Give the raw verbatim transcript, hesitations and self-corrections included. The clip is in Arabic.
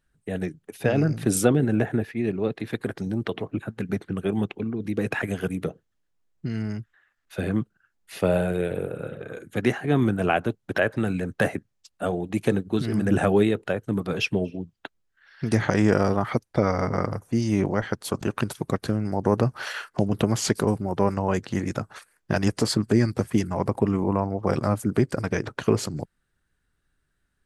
يعني فعلا في مم. الزمن اللي احنا فيه دلوقتي، فكرة ان انت تروح لحد البيت من غير ما تقول له دي بقت حاجة غريبة. مم. فاهم؟ ف... فدي حاجة من العادات بتاعتنا اللي انتهت، او دي كانت جزء من مم. الهوية بتاعتنا ما بقاش موجود. دي حقيقة. أنا حتى في واحد صديقي، أنت فكرتني من الموضوع ده، هو متمسك أوي بموضوع إن هو يجي لي ده. يعني يتصل بيا، أنت فين؟ هو ده كله، يقول على الموبايل أنا في البيت، أنا جاي لك، خلص الموضوع.